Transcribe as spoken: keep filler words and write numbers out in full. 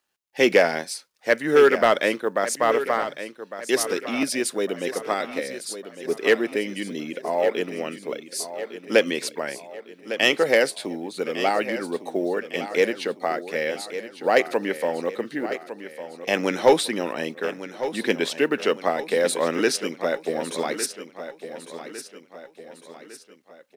Hey guys, have you heard about Anchor by Spotify? It's the easiest way to make a podcast with everything you need all in one place. Let me explain. Anchor has tools that allow you to record and edit your podcast right from your phone or computer. And when hosting on Anchor, you can distribute your podcast on listening platforms like